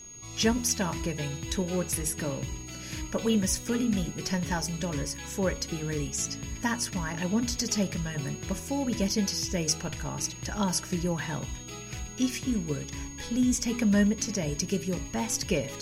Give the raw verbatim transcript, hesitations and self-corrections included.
jumpstart giving towards this goal. But we must fully meet the ten thousand dollars for it to be released. That's why I wanted to take a moment before we get into today's podcast to ask for your help. If you would, please take a moment today to give your best gift